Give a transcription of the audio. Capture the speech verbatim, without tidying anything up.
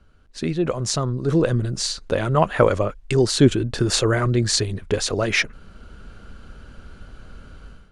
Seated on some little eminence, they are not, however, ill-suited to the surrounding scene of desolation.